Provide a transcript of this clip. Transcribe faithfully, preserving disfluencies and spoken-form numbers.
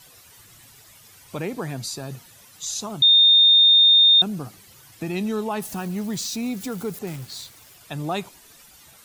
But Abraham said, son, remember that in your lifetime you received your good things, and like